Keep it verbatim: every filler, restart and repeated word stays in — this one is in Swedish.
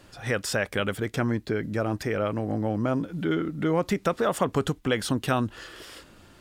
helt säkrade, för det kan vi inte garantera någon gång. Men du, du har tittat i alla fall på ett upplägg som kan